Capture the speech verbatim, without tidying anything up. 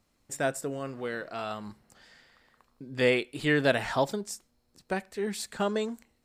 That's the one where um, they hear that a health inspector's coming,